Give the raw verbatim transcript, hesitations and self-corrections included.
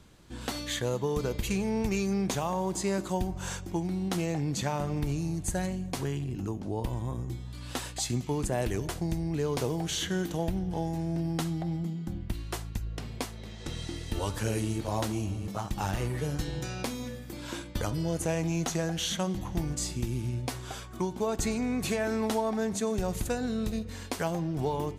舍不得拼命找借口，不勉强你再为了我，心不再流，流都是痛。我可以抱你把爱人，让我在你肩上哭泣。如果今天我们就要分离，让我